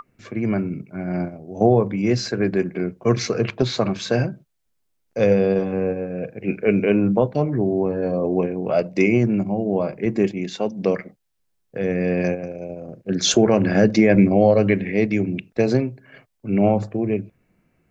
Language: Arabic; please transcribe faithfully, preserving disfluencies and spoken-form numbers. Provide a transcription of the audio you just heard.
فريمان آه، وهو بيسرد القصة القصة نفسها. آه، ال- ال- البطل و- و- وقد إيه إن هو قدر يصدر آه، الصورة الهادية، إن هو راجل هادي ومتزن، وإن هو في طول